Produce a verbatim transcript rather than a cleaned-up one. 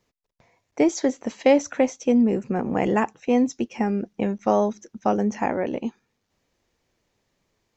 This was the first Christian movement where Latvians became involved voluntarily.